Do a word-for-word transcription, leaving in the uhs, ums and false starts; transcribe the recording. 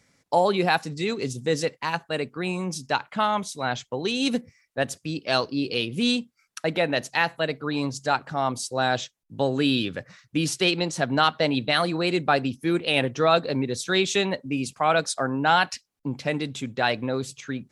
All you have to do is visit athleticgreens.com slash believe. That's B L E A V. Again, that's athleticgreens.com slash believe. These statements have not been evaluated by the Food and Drug Administration. These products are not intended to diagnose, treat,